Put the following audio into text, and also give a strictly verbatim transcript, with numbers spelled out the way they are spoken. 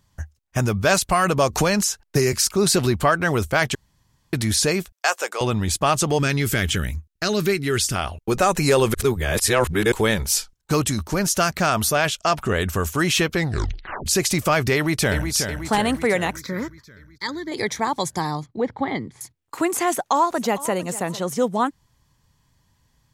And the best part about Quince, they exclusively partner with factories to do safe, ethical, and responsible manufacturing. Elevate your style without the elevate Quince. Go to quince.com slash upgrade for free shipping, sixty-five day returns. Planning for your next trip? Elevate your travel style with Quince. Quince has all the jet-setting essentials you'll want